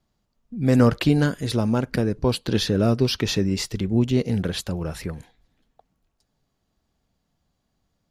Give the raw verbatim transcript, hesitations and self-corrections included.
Menorquina es la marca de postres helados que se distribuye en restauración.